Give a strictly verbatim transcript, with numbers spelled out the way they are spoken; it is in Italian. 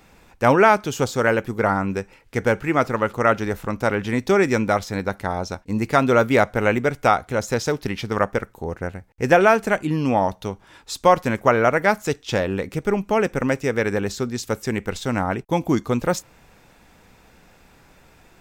Da un lato sua sorella più grande, che per prima trova il coraggio di affrontare il genitore e di andarsene da casa, indicando la via per la libertà che la stessa autrice dovrà percorrere. E dall'altra il nuoto, sport nel quale la ragazza eccelle, che per un po' le permette di avere delle soddisfazioni personali con cui contrastare